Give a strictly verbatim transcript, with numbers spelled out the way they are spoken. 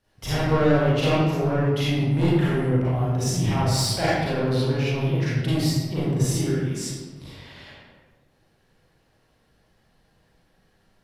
temporarily jump forward to mid-career Bond to see how Spectre was originally introduced in the series.